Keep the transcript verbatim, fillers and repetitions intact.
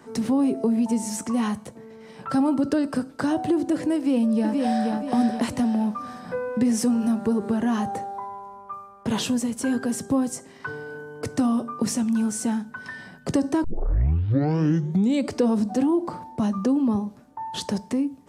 Твой увидеть взгляд, кому бы только каплю вдохновения, он этому безумно был бы рад. Прошу за тех, Господь, кто усомнился, кто так... Никто вдруг подумал, что ты